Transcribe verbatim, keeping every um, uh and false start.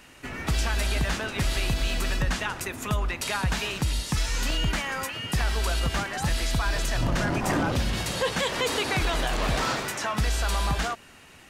Trying to get a million, baby, with an adopted flow that God gave me. Me now. Tell whoever runners that they spot us temporary till I... I think I got that one. Tell Miss I'm on my well.